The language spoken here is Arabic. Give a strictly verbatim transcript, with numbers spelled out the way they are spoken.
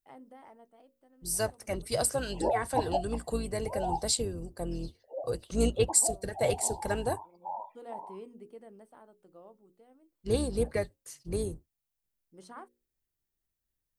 ده انا تعبت، انا مش قادره بالظبط. كان في اصلا اندومي، عارفه الاندومي الكوري ده اللي كان منتشر وكان اتنين اكس و3 اكس والكلام ده. طلع ترند كده، الناس قاعده تجاوب وتعمل. ليه ليه بجد؟ ليه؟ مش عارفه.